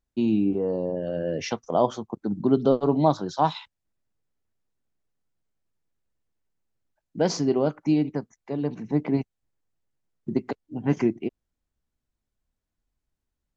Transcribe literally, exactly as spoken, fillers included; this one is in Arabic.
آه، الشرق الاوسط، كنت بتقول الدوري المصري صح؟ بس دلوقتي انت بتتكلم في فكره، بتتكلم في فكره ايه؟